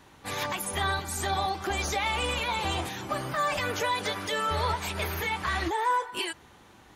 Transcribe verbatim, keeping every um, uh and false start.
I sound so cliche when I am trying to do is say I love you.